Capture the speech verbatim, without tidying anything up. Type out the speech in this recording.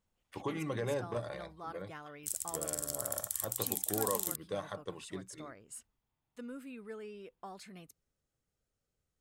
في كل It has been المجالات installed بقى in a يعني خد lot of بالك galleries all over the world. حتى في She's الكورة currently في working البتاع on a حتى book of short مشكلة ال... stories. The movie really alternates